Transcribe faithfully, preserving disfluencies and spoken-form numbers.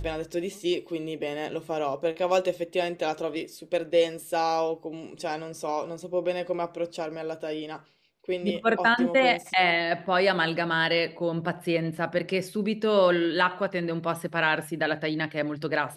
appena detto di sì, quindi bene, lo farò, perché a volte effettivamente la trovi super densa o com- cioè non so, non sapevo bene come approcciarmi alla taina. Quindi ottimo L'importante consiglio. è poi amalgamare con pazienza, perché subito l'acqua tende un po' a separarsi dalla taina che è molto grassa.